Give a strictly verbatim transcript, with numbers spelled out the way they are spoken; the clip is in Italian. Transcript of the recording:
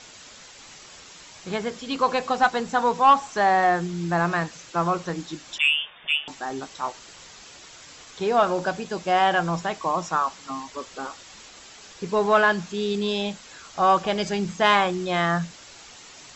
Perché se ti dico che cosa pensavo fosse, veramente stavolta dici bella, ciao. Che io avevo capito che erano, sai cosa? No, vabbè. Tipo volantini o che ne so, insegne.